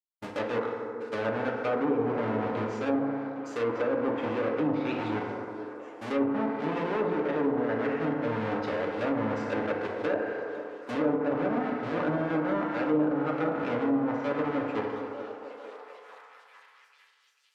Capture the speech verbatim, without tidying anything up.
طبيعي أن الإنسان سيتردد تجاه أي شيء جديد. من الواجب علينا نحن أن نتعلم ونسأل الأطباء، والأهم هو أننا علينا أن نقرأ جميع المصادر الموجودة.